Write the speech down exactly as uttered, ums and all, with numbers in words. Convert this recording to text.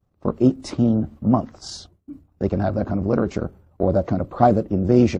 for eighteen months. They can have that kind of literature or that kind of private invasion.